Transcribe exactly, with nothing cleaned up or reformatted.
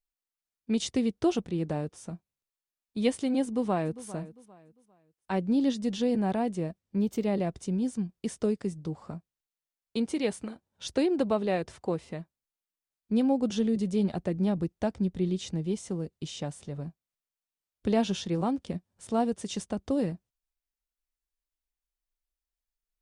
Мечты ведь тоже приедаются. Если не сбываются. Одни лишь диджеи на радио не теряли оптимизм и стойкость духа. Интересно, что им добавляют в кофе? Не могут же люди день ото дня быть так неприлично веселы и счастливы. Пляжи Шри-Ланки славятся чистотой.